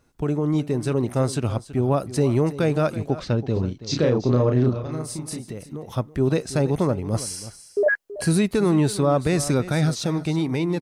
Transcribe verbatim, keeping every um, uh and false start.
ポリゴン にてんゼロ に関する発表は全よんかいが予告されており、次回行われるガバナンスについての発表で最後となります。続いてのニュースは、ベースが開発者向けにメインネッ